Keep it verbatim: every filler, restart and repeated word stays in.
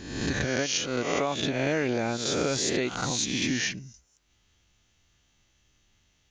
The convention that drafted Maryland's first state constitution.